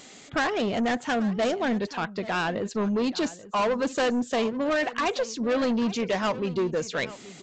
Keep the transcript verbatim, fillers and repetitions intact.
pray. And that's how they learn to talk to God, is when we just all of a sudden say, Lord, I just really need you to help me do this right.